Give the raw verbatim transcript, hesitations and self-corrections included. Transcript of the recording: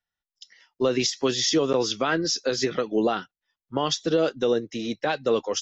La disposició dels vans és irregular, mostra de l'antiguitat de la construcció.